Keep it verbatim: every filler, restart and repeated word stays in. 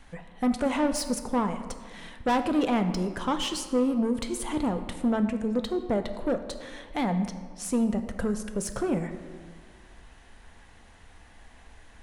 and the house was quiet. Raggedy Andy cautiously moved his head out from under the little bed quilt, and, seeing that the coast was clear,